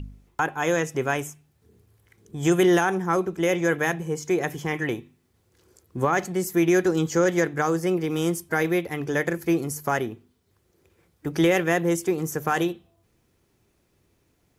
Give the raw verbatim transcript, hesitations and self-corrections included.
or iOS device. You will learn how to clear your web history efficiently. Watch this video to ensure your browsing remains private and clutter-free in Safari. To clear web history in Safari,